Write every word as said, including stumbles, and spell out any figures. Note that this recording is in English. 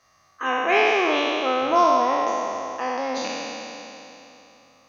I ran away for a moment, and then